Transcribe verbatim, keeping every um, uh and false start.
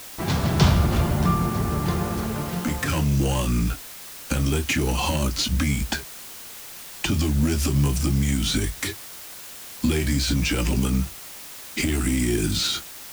Become one and let your hearts beat to the rhythm of the music. Ladies and gentlemen, here he is.